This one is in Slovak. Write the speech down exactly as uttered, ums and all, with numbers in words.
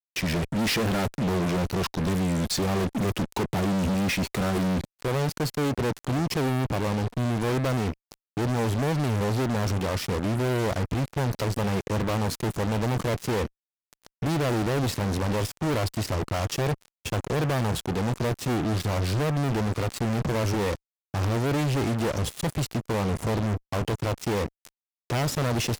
čiže Vyšehrad bohužiaľ trošku devijúci, ale je tu kopa iných menších krajín. Slovensko stojí pred kľúčovými parlamentnými voľbami. Jednou z možných hrozieb nášho ďalšieho vývoju je aj príklon k tzv. Orbánovskej forme demokracie. Bývalý veľvyslanec v Maďarsku Rastislav Káčer však Orbánovskú demokraciu už za žiadnu demokraciu nepovažuje a hovorí, že ide o sofistikovanú formu autokracie. Tá sa navyše